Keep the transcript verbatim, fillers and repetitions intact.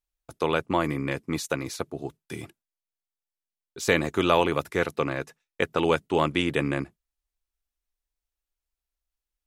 eivät olleet maininneet, mistä niissä puhuttiin. Sen he kyllä olivat kertoneet, että luettuaan viidennen